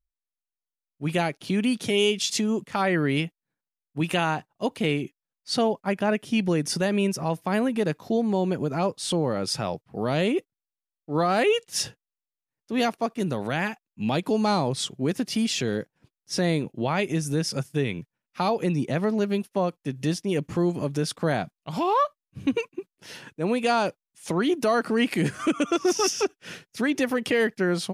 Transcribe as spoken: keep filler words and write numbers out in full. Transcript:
We got Q D K H two Kairi. We got, okay, so I got a Keyblade, so that means I'll finally get a cool moment without Sora's help, right? Right? So we got fucking the rat, Michael Mouse, with a t-shirt saying, why is this a thing? How in the ever-living fuck did Disney approve of this crap? Huh? Then we got three Dark Rikus. Three different characters.